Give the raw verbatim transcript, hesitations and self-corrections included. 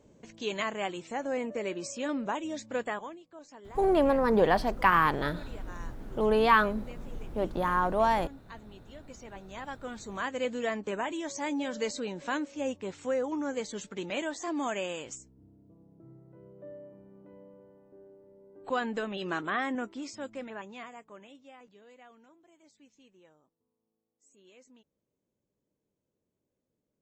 quien ha realizado en televisión varios protagónicos al lado. พรุ่งนี้มันวันหยุดราชการนะรู้หรือยังหยุดยาวด้วย admitió que se bañaba con su madre durante varios años de su infancia y que fue uno de sus primeros amores. Cuando mi mamá no quiso que me bañara con ella, yo era un hombre de suicidio. Si es mi